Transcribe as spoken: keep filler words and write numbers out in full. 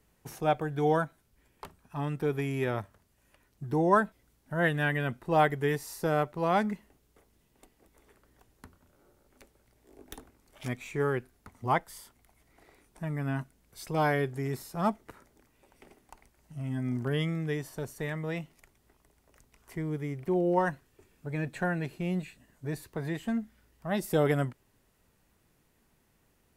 flapper door onto the uh, door. All right, now I'm going to plug this uh, plug. Make sure it locks. I'm going to slide this up and bring this assembly to the door. We're going to turn the hinge this position. All right, so we're going to